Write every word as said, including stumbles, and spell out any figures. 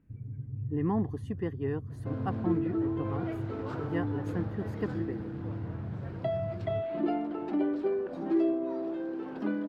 Les membres supérieurs sont appendus au thorax via la ceinture scapulaire.